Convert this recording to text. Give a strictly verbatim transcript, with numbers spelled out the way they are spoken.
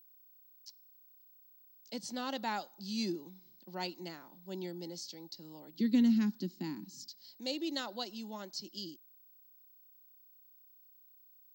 it's not about you right now when you're ministering to the Lord. You're going to have to fast. Maybe not what you want to eat.